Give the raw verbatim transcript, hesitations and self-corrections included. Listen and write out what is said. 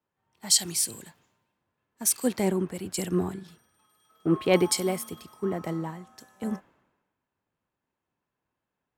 Lasciami sola. Ascolta e rompere i germogli. Un piede celeste ti culla dall'alto e un